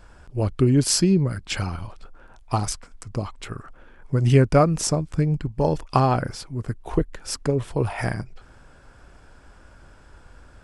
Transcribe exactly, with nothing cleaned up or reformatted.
"What do you see, my child?" asked the doctor, when he had done something to both eyes with a quick, skillful hand.